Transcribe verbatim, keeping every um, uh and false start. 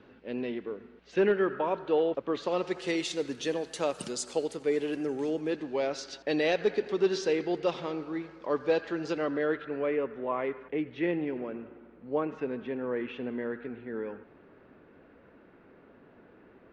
and neighbor. Senator Bob Dole, a personification of the gentle toughness cultivated in the rural Midwest, an advocate for the disabled, the hungry, our veterans, and our American way of life, a genuine, once-in-a-generation American hero.